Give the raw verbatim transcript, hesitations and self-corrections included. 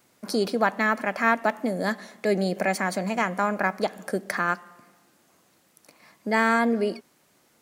ขี่ที่วัดหน้าพระธาตุวัดเหนือโดยมีประชาชนให้การต้อนรับอย่างคึกคักด้านวิ